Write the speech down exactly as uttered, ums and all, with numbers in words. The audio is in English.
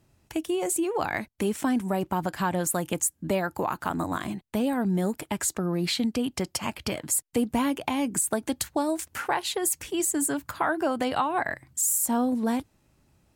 Picky as you are. They find ripe avocados like it's their guac on the line. They are milk expiration date detectives. They bag eggs like the twelve precious pieces of cargo they are. So let